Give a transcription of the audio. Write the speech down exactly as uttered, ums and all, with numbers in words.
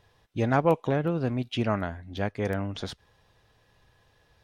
Hi anava el clero de mig Girona, ja que eren uns espanyols.